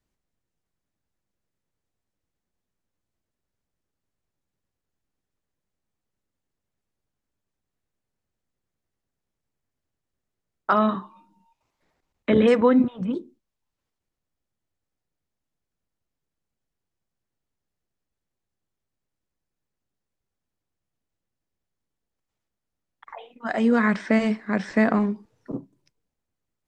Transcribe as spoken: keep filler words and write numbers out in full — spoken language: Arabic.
اه، اللي هي بني دي. ايوه ايوه، عارفاه عارفاه اه.